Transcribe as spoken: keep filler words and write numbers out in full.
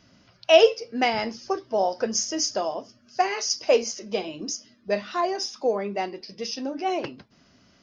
Eight-man football consists of fast-paced games with higher scoring than the traditional game.